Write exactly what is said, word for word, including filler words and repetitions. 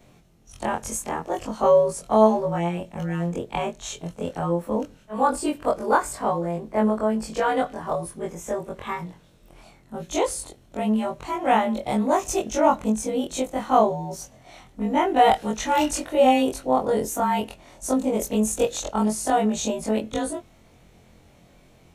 Start to stab little holes all the way around the edge of the oval. And once you've put the last hole in, then we're going to join up the holes with a silver pen. Now just bring your pen round and let it drop into each of the holes. Remember, we're trying to create what looks like something that's been stitched on a sewing machine, so it doesn't